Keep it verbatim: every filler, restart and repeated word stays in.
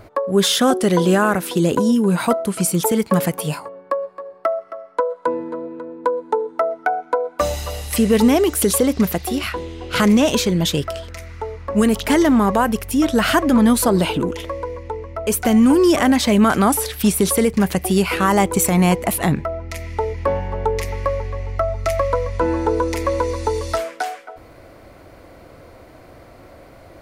والشاطر اللي يعرف يلاقيه ويحطه في سلسلة مفاتيحه. في برنامج سلسلة مفاتيح هنناقش المشاكل ونتكلم مع بعض كتير لحد ما نوصل لحلول. استنوني أنا شيماء نصر في سلسلة مفاتيح على تسعينات أف أم.